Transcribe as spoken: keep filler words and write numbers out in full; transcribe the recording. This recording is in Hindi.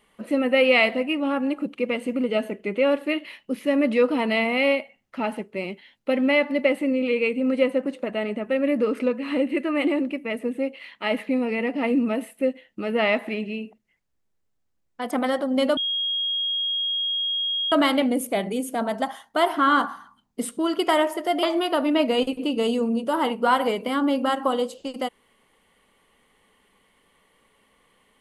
उससे मजा ये आया था कि वहां अपने खुद के पैसे भी ले जा सकते थे और फिर उससे हमें जो खाना है खा सकते हैं। पर मैं अपने पैसे नहीं ले गई थी, मुझे ऐसा कुछ पता नहीं था, पर मेरे दोस्त लोग आए थे तो मैंने उनके पैसों से आइसक्रीम वगैरह खाई, मस्त मजा आया फ्री की। अच्छा मतलब तुमने तो तो मैंने मिस कर दी इसका मतलब। पर हाँ, स्कूल की तरफ से तो देश में कभी मैं गई थी, गई होंगी तो हरिद्वार गए थे हम एक बार कॉलेज की तरफ।